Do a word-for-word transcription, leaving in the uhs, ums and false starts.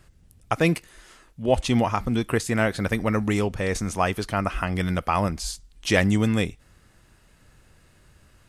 I think watching what happened with Christian Eriksen, I think when a real person's life is kind of hanging in the balance, genuinely,